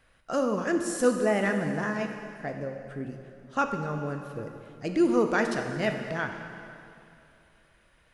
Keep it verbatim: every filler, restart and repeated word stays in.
Oh, I'm so glad I'm alive, cried little Prudy, hopping on one foot. I do hope I shall never die.